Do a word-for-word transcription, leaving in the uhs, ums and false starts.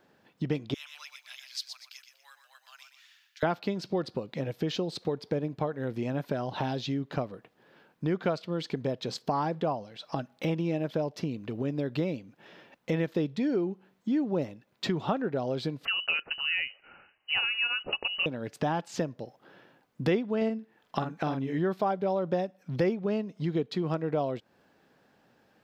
You've been gambling and now you just want to get more and more money? DraftKings Sportsbook, an official sports betting partner of the N F L, has you covered. New customers can bet just five dollars on any N F L team to win their game. And if they do, you win two hundred dollars in winner. It's that simple. They win on, on your five dollar bet. They win, you get two hundred dollars.